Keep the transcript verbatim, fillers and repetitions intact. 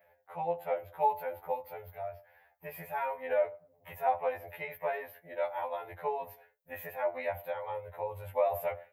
chord tones, chord tones, chord tones, guys. This is how, you know, guitar players and keys players, you know, outline the chords. This is how we have to outline the chords as well. So